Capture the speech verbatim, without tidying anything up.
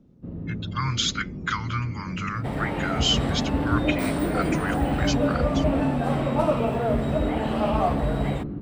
It owns the Golden Wonder, Pringles, Mister Porky, and Real Crisp brand.